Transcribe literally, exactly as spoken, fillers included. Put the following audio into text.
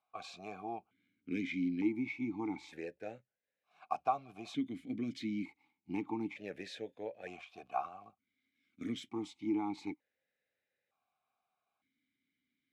a sněhu leží nejvyšší hora světa a tam vysoko v oblacích, nekonečně vysoko a ještě dál, rozprostírá se